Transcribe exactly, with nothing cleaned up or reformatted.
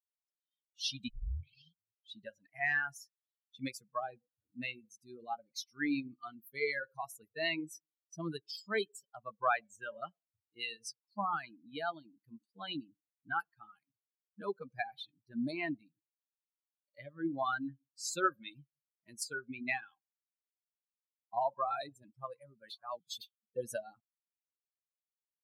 She de- she doesn't ask. She makes her bridesmaids do a lot of extreme, unfair, costly things. Some of the traits of a bridezilla is crying, yelling, complaining, not kind, no compassion, demanding. Everyone serve me and serve me now. All brides and probably everybody. There's a